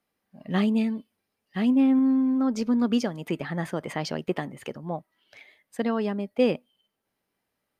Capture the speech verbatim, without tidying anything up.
来年来年の自分のビジョンについて話そうって最初は言ってたんですけども、それをやめて、